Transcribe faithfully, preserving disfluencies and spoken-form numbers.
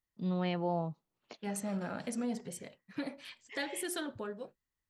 nuevo. Ya sea nueva, es muy especial. Tal vez es solo polvo,